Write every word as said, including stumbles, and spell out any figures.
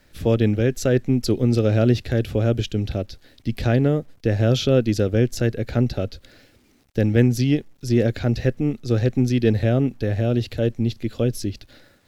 vor den Weltzeiten zu unserer Herrlichkeit vorherbestimmt hat, die keiner der Herrscher dieser Weltzeit erkannt hat. Denn wenn sie sie erkannt hätten, so hätten sie den Herrn der Herrlichkeit nicht gekreuzigt.